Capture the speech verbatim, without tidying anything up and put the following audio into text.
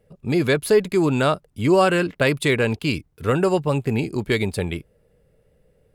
మీ వెబ్సైటుకి ఉన్న you R L type చేయడానికి రెండవ పంక్తిని ఉపయోగించండి.